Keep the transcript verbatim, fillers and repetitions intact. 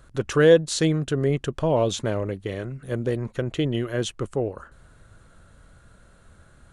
The tread seemed to me to pause now and again, and then continue as before.